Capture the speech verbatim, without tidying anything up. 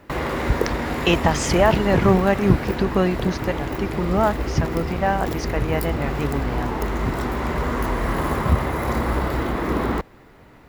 Eta zehar lerro ugari ukituko dituzten artikuluak izango dira aldizkariaren erdigunean.